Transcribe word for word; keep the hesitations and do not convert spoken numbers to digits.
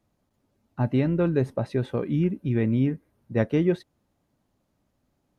Atiendo el despacioso ir y venir de aquellos